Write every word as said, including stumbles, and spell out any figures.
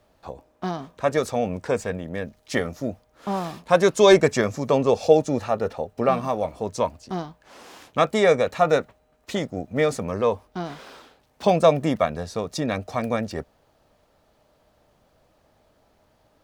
头，嗯，他就从我们课程里面卷腹，嗯，他就做一个卷腹动作 ，hold 住他的头，不让他往后撞击。嗯，然后第二个，他的屁股没有什么肉，嗯，碰撞地板的时候，竟然髋关节